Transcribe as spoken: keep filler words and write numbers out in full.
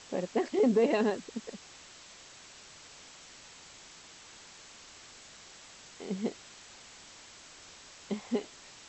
Fuertemente llamativo.